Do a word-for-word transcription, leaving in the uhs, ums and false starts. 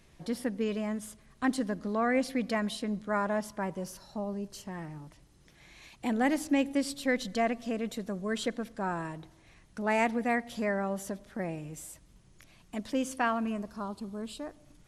disobedience unto the glorious redemption brought us by this holy child. And let us make this church dedicated to the worship of God, glad with our carols of praise. And please follow me in the call to worship.